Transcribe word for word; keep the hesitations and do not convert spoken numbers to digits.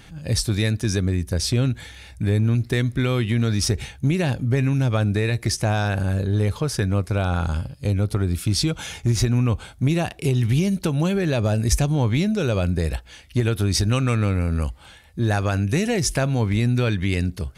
estudiantes de meditación de en un templo y uno dice, mira, ven una bandera que está lejos en otra en otro edificio, y dicen uno, mira, el viento mueve la bandera, está moviendo la bandera, y el otro dice, no, no, no, no, no, la bandera está moviendo al viento.